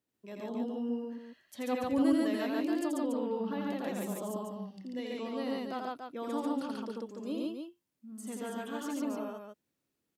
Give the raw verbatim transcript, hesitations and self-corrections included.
이게 너무 제가 보는 내가 힘들 정도로 할 때가 있어서 근데 이거는 딱 여성 감독분이 제작을 하신 거예요.